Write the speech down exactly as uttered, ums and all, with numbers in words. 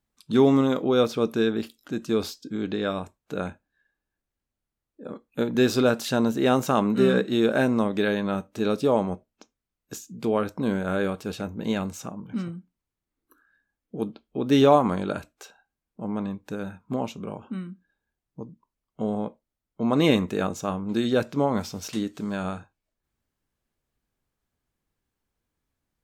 Jo, men, och jag tror att det är viktigt just ur det att eh, det är så lätt att känna sig ensam. Mm. Det är ju en av grejerna till att jag har mått dåligt nu är ju att jag känt mig ensam. Liksom. Mm. Och, och det gör man ju lätt om man inte mår så bra. Mm. Och, och, och man är inte ensam. Det är ju jättemånga som sliter med